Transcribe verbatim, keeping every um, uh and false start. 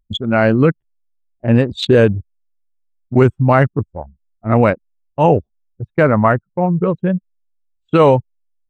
And I looked and it said, with microphone. And I went, oh, it's got a microphone built in? So